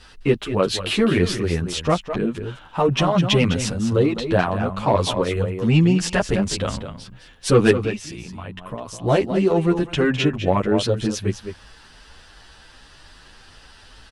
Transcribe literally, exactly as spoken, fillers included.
It was curiously instructive how John Jameson laid down a causeway of gleaming stepping stones, so that Vesey might cross lightly over the turgid waters of his victory.